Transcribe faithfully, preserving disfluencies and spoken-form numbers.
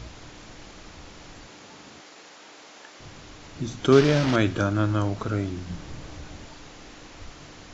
История Майдана на Украине.